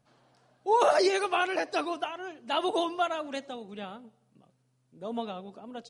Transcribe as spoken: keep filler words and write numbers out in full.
와, 얘가 말을 했다고 나를 나보고 원망하고 그랬다고 그냥 막 넘어가고 아무렇지